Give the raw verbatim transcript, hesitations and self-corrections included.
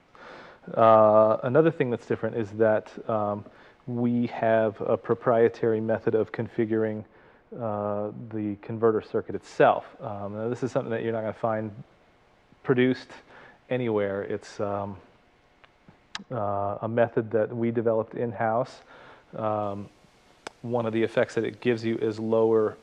Uh, another thing that's different is that um, we have a proprietary method of configuring uh, the converter circuit itself. Um, now this is something that you're not going to find produced anywhere. It's um, uh, a method that we developed in-house. Um, one of the effects that it gives you is lower